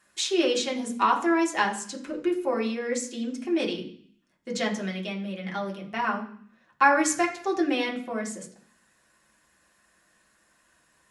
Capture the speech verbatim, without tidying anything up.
Appreciation has authorized us to put before your esteemed committee," the gentleman again made an elegant bow, "our respectful demand for assistance."